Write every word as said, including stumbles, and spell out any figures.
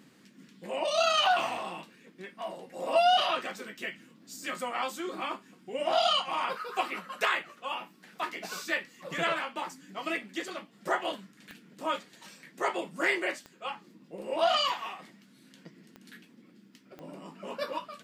Oh! Oh, oh, I got you the kick. So, so Alsu, huh? Oh, oh, fucking die! Oh, fucking shit! Get out of that box! I'm gonna get you the purple punch! Purple rain, bitch! Uh, oh!